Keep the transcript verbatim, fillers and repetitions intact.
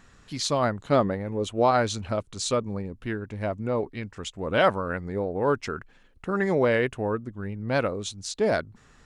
He saw him coming and was wise enough to suddenly appear to have no interest whatever in the Old Orchard, turning away toward the Green Meadows instead.